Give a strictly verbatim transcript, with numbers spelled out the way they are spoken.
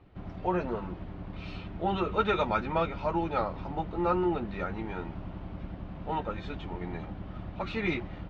올해는 오늘 어제가 마지막에 하루 그냥 한번 끝났는 건지 아니면 오늘까지 있을지 모르겠네요. 확실히